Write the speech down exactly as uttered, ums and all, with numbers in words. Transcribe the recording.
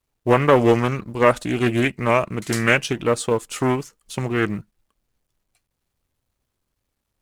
Wonder Woman brachte ihre Gegner mit dem Magic Lasso of Truth zum Reden.